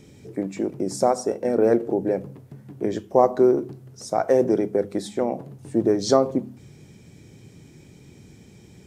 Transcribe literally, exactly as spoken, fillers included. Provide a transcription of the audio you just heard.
culture. Et ça, c'est un réel problème. Et je crois que ça a des répercussions sur des gens qui